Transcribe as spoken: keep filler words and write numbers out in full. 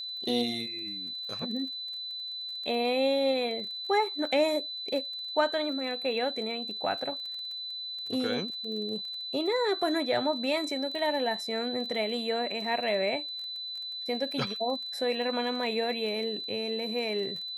Y... Ajá. Uh-huh. Él, pues, no, es, es cuatro años mayor que yo, tiene veinticuatro. Y, okay. y, y nada, pues nos llevamos bien. Siento que la relación entre él y yo es al revés. Siento que yo soy la hermana mayor y él, él es el,